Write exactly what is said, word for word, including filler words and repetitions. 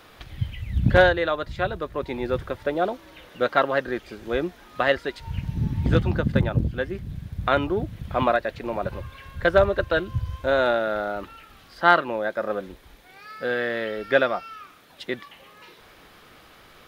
ከሌላው በተሻለ በፕሮቲን ይዘቱ ከፍተኛ ነው በካርቦሃይድሬት ወይም በኃይል ሰጪ ይዘቱም ከፍተኛ ነው ስለዚህ አንዱ አማራጫችን ነው ማለት ነው ከዛ መቀጠል ሳር ነው ያቀርበልኝ ገለባ ጭድ